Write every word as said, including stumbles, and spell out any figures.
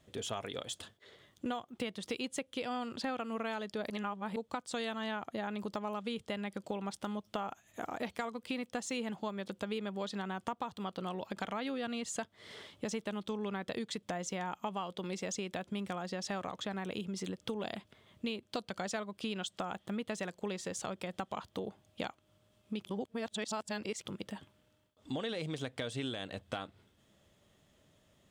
sarjoista? No tietysti itsekin olen seurannut reaalityötä katsojana ja, ja niin kuin tavallaan viihteen näkökulmasta, mutta ehkä alkoi kiinnittää siihen huomiota, että viime vuosina nämä tapahtumat on ollut aika rajuja niissä ja sitten on tullut näitä yksittäisiä avautumisia siitä, että minkälaisia seurauksia näille ihmisille tulee. Niin totta kai se alkoi kiinnostaa, että mitä siellä kulisseissa oikein tapahtuu ja miksi saa sen istu mitään. Monille ihmisille käy silleen, että